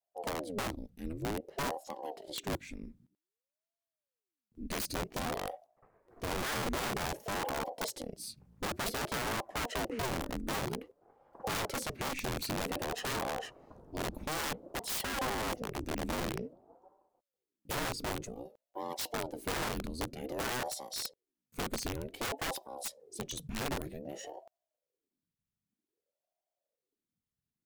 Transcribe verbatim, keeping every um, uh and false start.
Dodge well and avoid paths that lead to destruction. Distant power. The line by a far-off distance, representing a approaching period of God, or anticipation of significant charge, like quiet but certain movement of the divine. In this module, we'll explore the fundamentals of data analysis, focusing on key principles such as pattern recognition.